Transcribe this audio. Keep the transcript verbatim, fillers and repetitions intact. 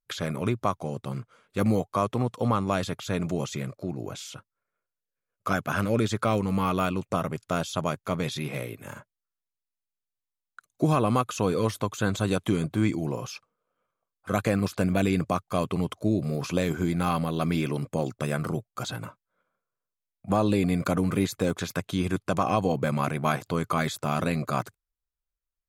itsekseen oli pakoton ja muokkautunut omanlaisekseen vuosien kuluessa. Kaipa hän olisi kaunomaalaillut tarvittaessa vaikka vesiheinää. Kuhala maksoi ostoksensa ja työntyi ulos. Rakennusten väliin pakkautunut kuumuus leyhyi naamalla miilun polttajan rukkasena. Valliinin kadun risteyksestä kiihdyttävä avobemari vaihtoi kaistaa renkaat